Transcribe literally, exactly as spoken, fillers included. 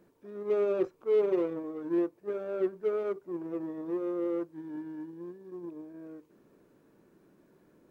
ласкавые пьянка к народине.